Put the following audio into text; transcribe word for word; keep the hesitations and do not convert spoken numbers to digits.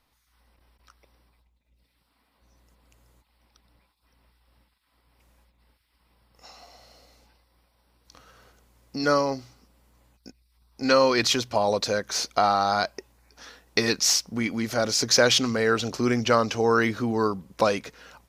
No, no, it's just politics. Uh, it's we we've had a succession of mayors, including John Tory, who were like